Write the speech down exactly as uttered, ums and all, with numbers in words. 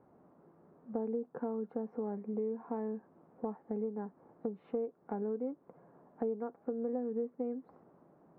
bali kau Jaswal Liu Hai Wah Elena and Sheikh Alauddin? Are you not familiar with these names?